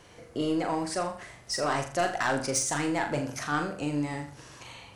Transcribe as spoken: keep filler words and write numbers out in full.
in also. So I thought I'll just sign up and come and uh,